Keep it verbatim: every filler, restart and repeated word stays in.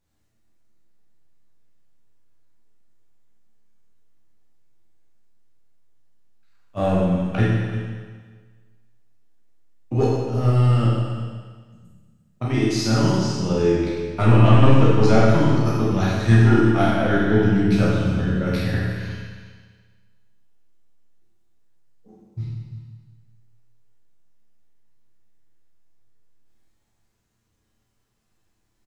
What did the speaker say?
Um, I Well, uh I mean, it sounds like I don't I don't know if that was that from, uh, the Black Panther, I or or the new Captain America? I can't